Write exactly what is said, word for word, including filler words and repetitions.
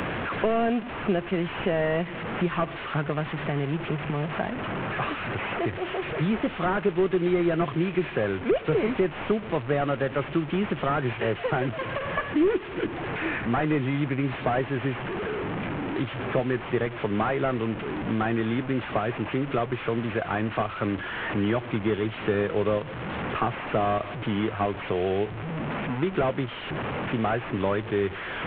Und natürlich äh, die Hauptfrage, was ist deine Lieblingsmahlzeit? Ach, diese Frage wurde mir ja noch nie gestellt. Wirklich? Das ist jetzt super, Bernadette, dass du diese Frage stellst. Meine Lieblingsspeise ist, ich komme jetzt direkt von Mailand und meine Lieblingsspeisen sind, glaube ich, schon diese einfachen Gnocchi-Gerichte oder Pasta, die halt so, wie glaube ich, die meisten Leute